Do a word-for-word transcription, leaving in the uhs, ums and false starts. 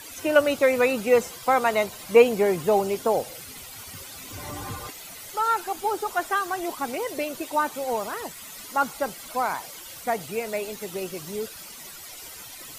kilometer radius permanent danger zone ito. Mga kapuso, kasama nyo kami twenty-four oras. Mag-subscribe sa G M A Integrated News